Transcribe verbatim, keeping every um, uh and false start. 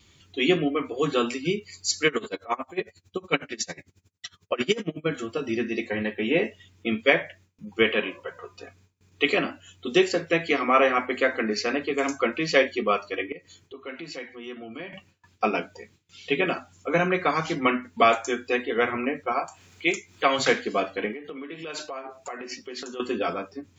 तो ये मूवमेंट बहुत जल्दी ही स्प्रेड होता है कहाँ पे, तो कंट्री साइड। और ये मूवमेंट जो होता है धीरे धीरे कहीं ना कहीं ये इम्पैक्ट बेटर इम्पैक्ट होते हैं, ठीक है ना। तो देख सकते हैं कि हमारा यहाँ पे क्या कंडीशन है कि अगर हम कंट्री साइड की बात करेंगे तो कंट्री साइड में ये मूवमेंट अलग थे, ठीक है ना। अगर हमने कहा कि बात करते हैं कि अगर हमने कहा कि टाउन साइड की बात करेंगे तो मिडिल क्लास पार्टिसिपेशन जो थे ज्यादा थे,